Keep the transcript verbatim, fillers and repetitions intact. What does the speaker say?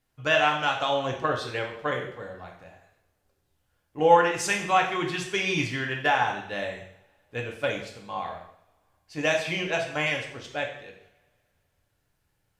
bet I'm not the only person that ever prayed a prayer like that. Lord, it seems like it would just be easier to die today than to face tomorrow. See, that's human, that's man's perspective.